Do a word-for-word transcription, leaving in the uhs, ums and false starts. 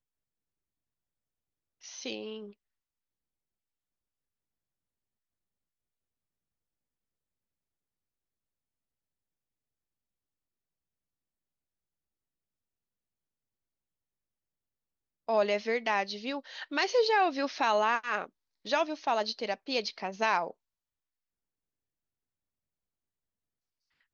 Sim. Olha, é verdade, viu? Mas você já ouviu falar, já ouviu falar de terapia de casal?